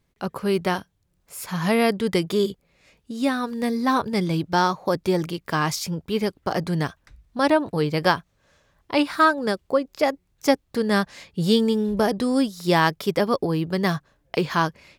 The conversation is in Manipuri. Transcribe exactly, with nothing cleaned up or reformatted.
ꯑꯩꯈꯣꯏꯗ ꯁꯍꯔ ꯑꯗꯨꯗꯒꯤ ꯌꯥꯝꯅ ꯂꯥꯞꯅ ꯂꯩꯕ ꯍꯣꯇꯦꯜꯒꯤ ꯀꯥꯁꯤꯡ ꯄꯤꯔꯛꯄ ꯑꯗꯨꯅ ꯃꯔꯝ ꯑꯣꯏꯔꯒ ꯑꯩꯍꯥꯛꯅ ꯀꯣꯏꯆꯠ ꯆꯠꯇꯨꯅ ꯌꯦꯡꯅꯤꯡꯕ ꯑꯗꯨ ꯌꯥꯈꯤꯗꯕ ꯑꯣꯏꯕꯅ ꯑꯩꯍꯥꯛ